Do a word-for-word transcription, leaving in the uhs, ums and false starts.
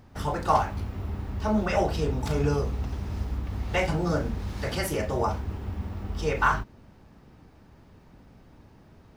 เขาไปก่อนถ้ามึงไม่โอเคมึงค่อยเลิกได้ทั้งเงินแต่แค่เสียตัวโอเคปะ